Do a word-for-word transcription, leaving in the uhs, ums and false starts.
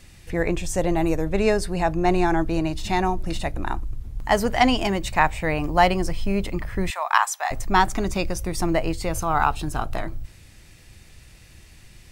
If you're interested in any other videos, we have many on our B and H channel. Please check them out. As with any image capturing, lighting is a huge and crucial aspect. Matt's going to take us through some of the H D S L R options out there.